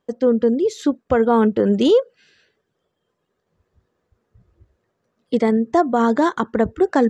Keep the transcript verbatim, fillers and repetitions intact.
ఉంటుంది, సూపర్గా ఉంటుంది. ఇదంతా బాగా అప్పుడప్పుడు కలుపు